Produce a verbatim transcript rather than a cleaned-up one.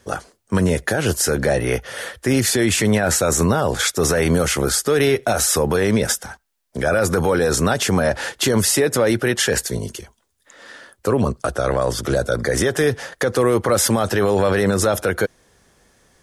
Мне кажется, Гарри, ты все еще не осознал, что займешь в истории особое место. Гораздо более значимое, чем все твои предшественники». Труман оторвал взгляд от газеты, которую просматривал во время завтрака,